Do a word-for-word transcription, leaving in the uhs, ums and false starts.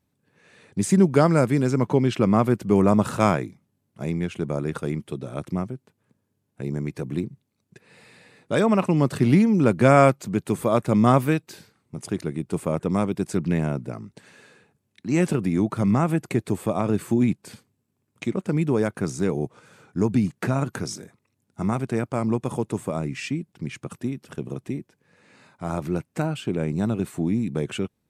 ניסינו גם להבין איזה מקום יש למוות בעולם החי. האם יש לבעלי חיים תודעת מוות? האם הם מתאבלים? והיום אנחנו מתחילים לגעת בתופעת המוות, מצחיק להגיד תופעת המוות אצל בני האדם. ליתר דיוק, המוות כתופעה רפואית. כי לא תמיד הוא היה כזה, או לא בעיקר כזה. המוות היה פעם לא פחות תופעה אישית, משפחתית, חברתית. ההבלטה של העניין הרפואי בהקשר